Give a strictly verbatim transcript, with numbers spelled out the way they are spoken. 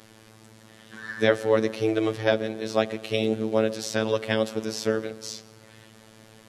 Therefore the kingdom of heaven is like a king who wanted to settle accounts with his servants.